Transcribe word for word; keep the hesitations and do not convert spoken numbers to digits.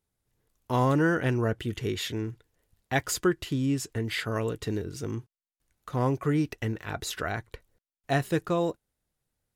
honor and reputation, expertise and charlatanism, concrete and abstract, ethical